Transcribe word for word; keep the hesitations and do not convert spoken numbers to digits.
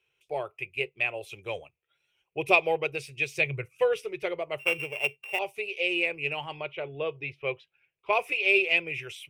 spark to get Matt Olson going. We'll talk more about this in just a second. But first, let me talk about my friends over at Coffee A M. You know how much I love these folks. Coffee A M is your